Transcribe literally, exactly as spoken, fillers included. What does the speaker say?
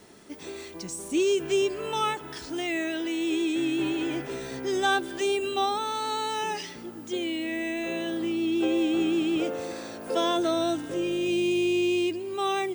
to see thee more clearly, love thee more dearly, follow thee more